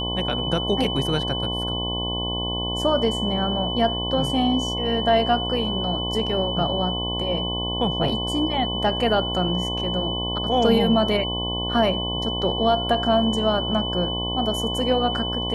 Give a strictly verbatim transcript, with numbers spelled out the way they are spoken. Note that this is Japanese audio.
なんかあの学校はい。結構忙しかったんですか？そうですね。あの、やっとはい。先週大学院の授業はい。が終わって、まあ、ほうほう。いちねんだけだったんですけど、あっとほうほう。いう間で、はい、ちょっと終わった感じはなく、まだ卒業が確定